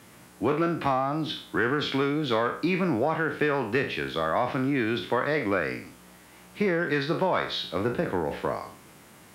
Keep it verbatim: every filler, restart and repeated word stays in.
Woodland ponds, river sloughs, or even water-filled ditches are often used for egg laying. Here is the voice of the pickerel frog.